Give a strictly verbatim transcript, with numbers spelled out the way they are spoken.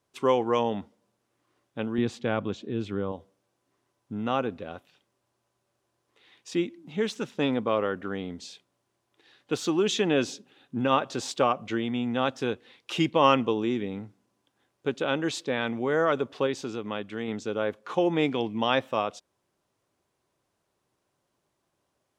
throw Rome and reestablish Israel, not a death. See, here's the thing about our dreams. The solution is not to stop dreaming, not to keep on believing, but to understand where are the places of my dreams that I've commingled my thoughts